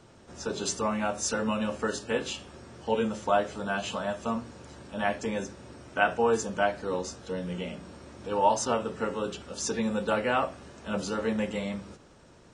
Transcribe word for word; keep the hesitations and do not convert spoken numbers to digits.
such as throwing out the ceremonial first pitch, holding the flag for the national anthem, and acting as bat boys and bat girls during the game. They will also have the privilege of sitting in the dugout and observing the game